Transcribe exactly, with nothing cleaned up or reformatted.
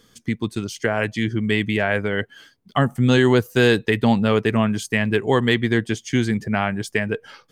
people to the strategy who maybe either aren't familiar with it, they don't know it, they don't understand it, or maybe they're just choosing to not understand it.